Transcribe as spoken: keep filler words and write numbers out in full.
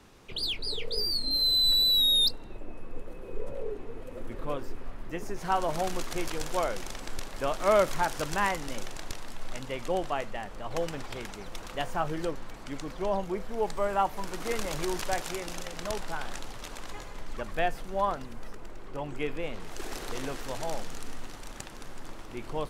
Because this is how the Homo Pigeon works. The earth has the magnet, and they go by that, the Homo Pigeon. That's how he looked. You could throw him, we threw a bird out from Virginia, he was back here in, in no time. The best ones don't give in. They look for home. Because